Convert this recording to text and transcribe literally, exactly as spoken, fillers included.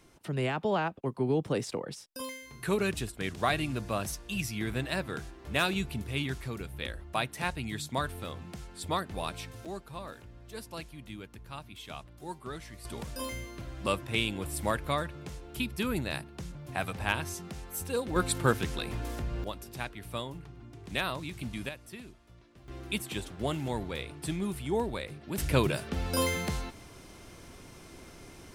from the Apple app or Google Play stores. Coda just made riding the bus easier than ever. Now you can pay your Coda fare by tapping your smartphone, smartwatch, or card, just like you do at the coffee shop or grocery store. Love paying with Smart Card? Keep doing that. Have a pass? Still works perfectly. Want to tap your phone? Now you can do that too. It's just one more way to move your way with Coda.